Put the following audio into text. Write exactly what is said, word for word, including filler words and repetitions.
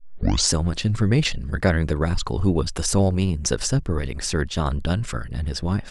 So much information regarding the rascal who was the sole means of separating Sir John Dunfern and his wife.